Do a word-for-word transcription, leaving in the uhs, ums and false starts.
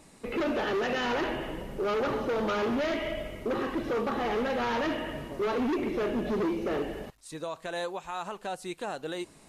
كنت أنا قالة ووقت صوماليات وحكي صباحي أنا قالة وإيديك سابيتي ليسان sidoo kale waxa halkaasi ka hadlay